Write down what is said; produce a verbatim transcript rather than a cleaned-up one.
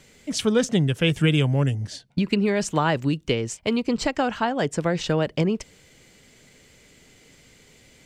Thanks for listening to Faith Radio Mornings. You can hear us live weekdays, and you can check out highlights of our show at any time.